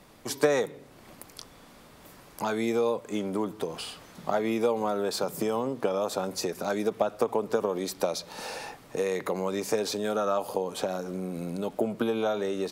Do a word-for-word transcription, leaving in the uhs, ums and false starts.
Usted, ha habido indultos, ha habido malversación que ha dado Sánchez, ha habido pacto con terroristas, eh, como dice el señor Araujo, o sea, no cumple las leyes.